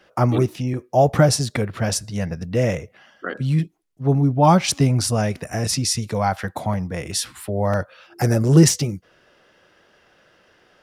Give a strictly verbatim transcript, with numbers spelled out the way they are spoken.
I'm with you. All press is good press at the end of the day. Right. But you, when we watch things like the S E C go after Coinbase for, and then listing